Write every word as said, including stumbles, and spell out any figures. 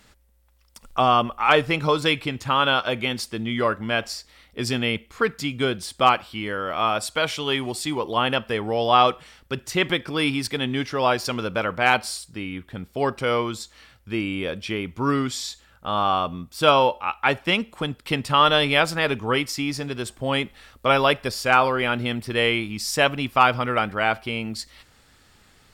Um, I think Jose Quintana against the New York Mets is in a pretty good spot here, uh, especially we'll see what lineup they roll out, but typically he's going to neutralize some of the better bats, the Confortos, the uh, Jay Bruce. Um, so I think Quintana, he hasn't had a great season to this point, but I like the salary on him today. He's seventy-five hundred on DraftKings.